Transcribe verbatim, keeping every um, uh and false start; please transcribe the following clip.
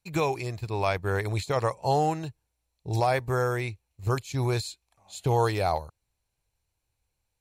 we go into the library and we start our own library virtuous story hour.